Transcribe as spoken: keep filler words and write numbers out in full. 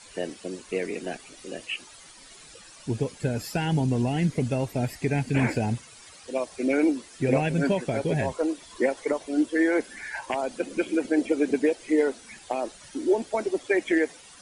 then from the theory of natural selection. We've got uh, Sam on the line from Belfast. Good afternoon, Sam. Good afternoon. You're good live in Talkback. Go ahead. Hawkins. Yes, good afternoon to you. Uh, just, just listening to the debate here. Uh, one point I would say to you,